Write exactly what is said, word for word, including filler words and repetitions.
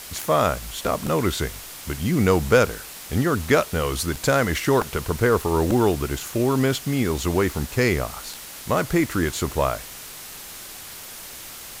It's fine, stop noticing, but you know better. And your gut knows that time is short to prepare for a world that is four missed meals away from chaos. My Patriot Supply.